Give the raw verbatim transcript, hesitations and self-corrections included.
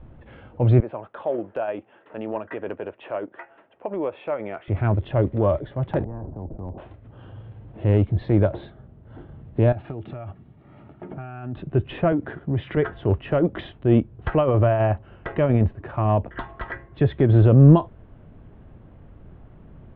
Obviously, if it's on a cold day, then you want to give it a bit of choke. It's probably worth showing you actually how the choke works. If I take the air filter off, here you can see that's the air filter, and the choke restricts or chokes the flow of air going into the carb. Just gives us a much